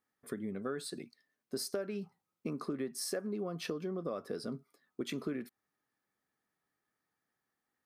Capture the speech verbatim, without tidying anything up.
Stanford University. The study included seventy-one children with autism, which included